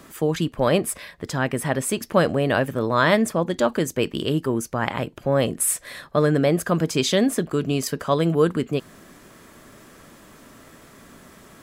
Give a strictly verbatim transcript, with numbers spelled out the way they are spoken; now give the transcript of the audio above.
forty points. The Tigers had a six-point win over the Lions, while the Dockers beat the Eagles by eight points. While in the men's competition, some good news for Collingwood with Nick